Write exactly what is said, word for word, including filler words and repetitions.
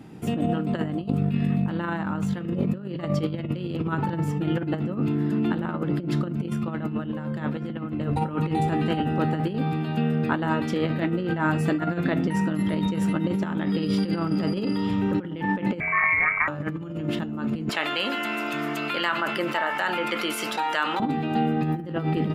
Smell ఉంటుందని. అలా అవసరం లేదు, ఇలా చేయండి, ఏమాత్రం స్మెల్ ఉండదు. అలా ఉడికించుకొని తీసుకోవడం వల్ల క్యాబేజీలో ఉండే ప్రోటీన్స్ అంతా వెళ్ళిపోతుంది. అలా చేయకండి, ఇలా సన్నగా కట్ చేసుకొని ఫ్రై చేసుకోండి, చాలా టేస్టీగా ఉంటుంది. ఇప్పుడు లిడ్ పెట్టి రెండు మూడు నిమిషాలు మగ్గించండి. ఇలా మగ్గిన తర్వాత లిడ్ తీసి చూద్దాము. ఇందులోకి